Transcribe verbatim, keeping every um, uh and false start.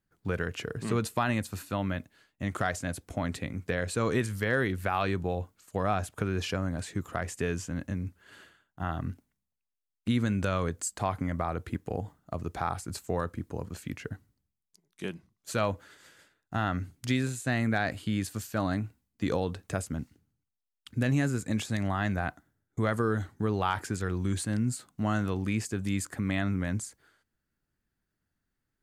literature. Mm. So it's finding its fulfillment in Christ and it's pointing there. So it's very valuable for us because it is showing us who Christ is. And, and um, even though it's talking about a people of the past, it's for a people of the future. Good. So um, Jesus is saying that he's fulfilling the Old Testament. Then he has this interesting line that whoever relaxes or loosens one of the least of these commandments